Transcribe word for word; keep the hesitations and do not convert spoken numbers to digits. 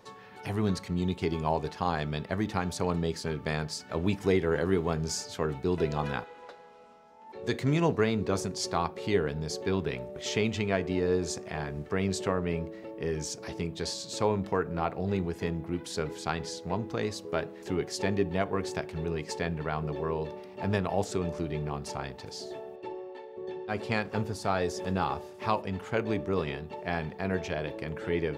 Everyone's communicating all the time, and every time someone makes an advance, a week later, everyone's sort of building on that. The communal brain doesn't stop here in this building. Exchanging ideas and brainstorming is, I think, just so important, not only within groups of scientists in one place, but through extended networks that can really extend around the world, and then also including non-scientists. I can't emphasize enough how incredibly brilliant and energetic and creative